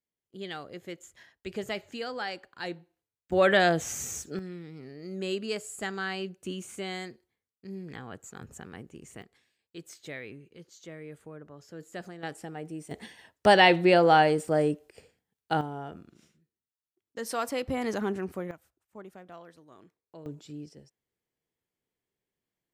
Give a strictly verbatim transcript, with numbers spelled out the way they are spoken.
you know, if it's because I feel like I bought a maybe a semi decent. No, it's not semi decent. It's Jerry. It's Jerry affordable, so it's definitely not semi decent. But I realized like um, the saute pan is one hundred forty-five dollars alone. Oh Jesus.